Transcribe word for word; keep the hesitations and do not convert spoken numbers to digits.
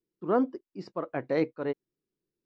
तुरंत इस पर अटैक करें।